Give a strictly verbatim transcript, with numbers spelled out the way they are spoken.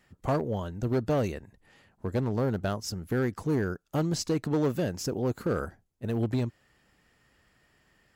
Part one, the Rebellion. We're going to learn about some very clear, unmistakable events that will occur, and it will be